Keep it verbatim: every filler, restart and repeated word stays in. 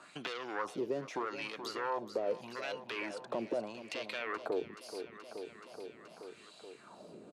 Bill was eventually absorbed by England-based company Decca Records.